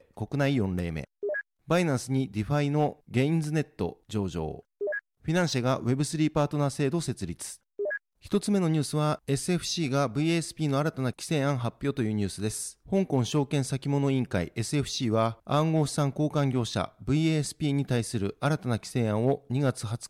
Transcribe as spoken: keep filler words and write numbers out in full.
国内よん例目。バイナンスに ディファイ のゲインズネット上場。フィナンシェが ウェブスリー パートナー制度設立。一つ目のニュースは エスエフシー が ブイエーエスピー の新たな規制案発表というニュースです。香港証券先物委員会 エスエフシー は暗号資産交換業者 ブイエーエスピー に対する新たな規制案をにがつはつ